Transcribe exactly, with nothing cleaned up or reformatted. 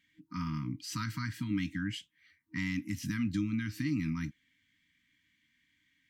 um, sci-fi filmmakers, and it's them doing their thing. And like,